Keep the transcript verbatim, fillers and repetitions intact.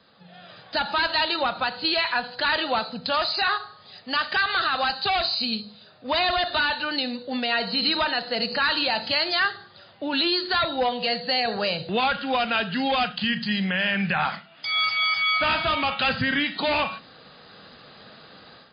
Tafadhali wapatie askari wa kutosha, na kama hawatoshi, wewe bado ni umeajiriwa na serikali ya Kenya, uliza uongezewe. Watu wanajua kiti imeenda. Sasa makasiriko